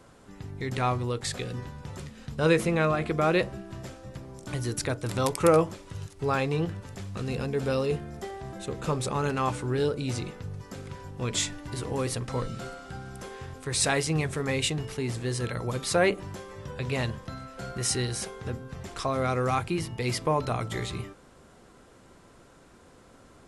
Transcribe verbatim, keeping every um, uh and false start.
your dog looks good. The other thing I like about it is it's got the Velcro lining on the underbelly, so it comes on and off real easy, which is always important. For sizing information, please visit our website. Again, this is the Colorado Rockies baseball dog jersey.